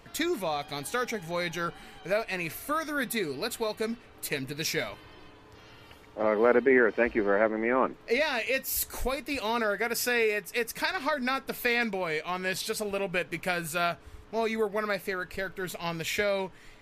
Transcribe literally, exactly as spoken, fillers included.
Tuvok on Star Trek Voyager. Without any further ado, let's welcome Tim to the show. Uh, glad to be here. Thank you for having me on. Yeah, it's quite the honor. I gotta say, it's it's kind of hard not to fanboy on this just a little bit because, uh, well, you were one of my favorite characters on the show,